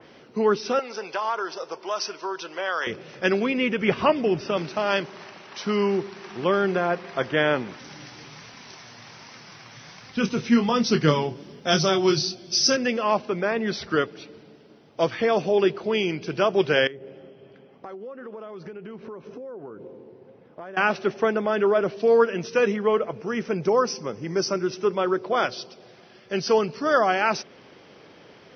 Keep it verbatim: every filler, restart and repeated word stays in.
who are sons and daughters of the Blessed Virgin Mary. And we need to be humbled sometime to learn that again. Just a few months ago, as I was sending off the manuscript of Hail Holy Queen to Doubleday, I wondered what I was going to do for a foreword. I'd asked a friend of mine to write a foreword. Instead, he wrote a brief endorsement. He misunderstood my request. And so in prayer, I asked